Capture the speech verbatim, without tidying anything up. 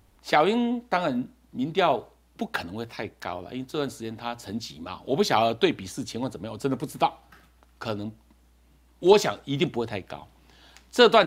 小英当然民调不可能会太高了，因为这段时间他沉寂嘛，我不晓得对比式情况怎么样，我真的不知道，可能我想一定不会太高。这段